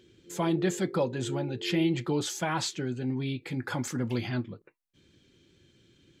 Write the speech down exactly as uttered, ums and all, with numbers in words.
find difficult is when the change goes faster than we can comfortably handle it.